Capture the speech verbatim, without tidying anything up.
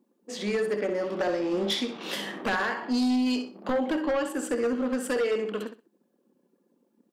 dias, dependendo da lente, tá? E conta com a assessoria do professor Enio, professor